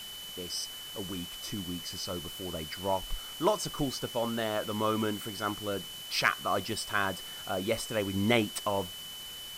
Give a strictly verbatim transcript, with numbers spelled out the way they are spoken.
this a week, two weeks or so before they drop. Lots of cool stuff on there at the moment. For example, a chat that I just had uh, yesterday with Nate of